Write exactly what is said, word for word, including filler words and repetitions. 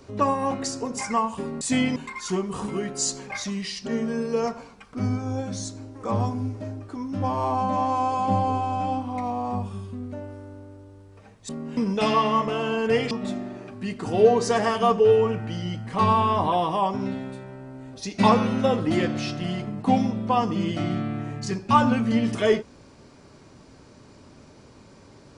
Tags und Nacht sind zum Kreuz, sie stille Bösgang gemacht. Namen ist wie große Herren wohl bekannt. Sie allerliebste Kompanie sind alle Wildreit.